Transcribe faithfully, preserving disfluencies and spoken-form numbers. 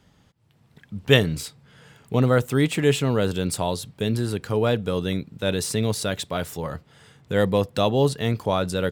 Binns. One of our three traditional residence halls, Binns is a co-ed building that is single-sex by floor. There are both doubles and quads that are